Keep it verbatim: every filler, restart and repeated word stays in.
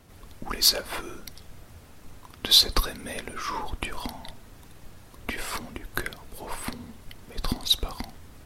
ou les aveux de s'être aimé le jour durant, du fond du cœur profond mais transparent.